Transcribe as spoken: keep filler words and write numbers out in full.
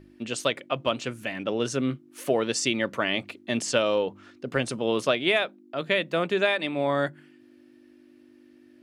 just like a bunch of vandalism for the senior prank. And so the principal was like, yeah, okay, don't do that anymore.